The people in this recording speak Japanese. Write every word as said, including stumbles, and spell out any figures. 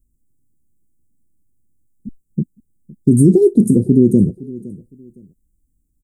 頭蓋骨が震えてんだ。